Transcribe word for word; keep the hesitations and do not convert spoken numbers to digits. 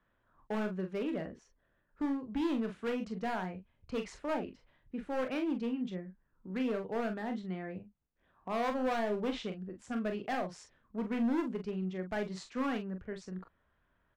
or of the Vedas, who, being afraid to die, takes flight before any danger, real or imaginary, all the while wishing that somebody else would remove the danger by destroying the person.